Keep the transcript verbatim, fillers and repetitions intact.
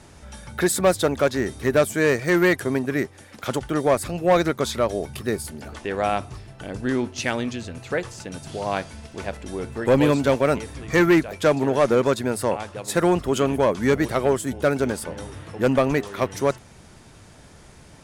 크리스마스 전까지 대다수의 해외 교민들이 가족들과 상봉하게 될 것이라고 기대했습니다. 버밍엄 장관은 해외 입국자 문호가 넓어지면서 새로운 도전과 위협이 다가올 수 있다는 점에서 연방 및 각 주와